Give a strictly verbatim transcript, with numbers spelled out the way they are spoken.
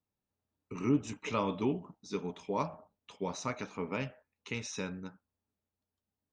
Rue du Plan d'Eau, zéro trois, trois cent quatre-vingts Quinssaines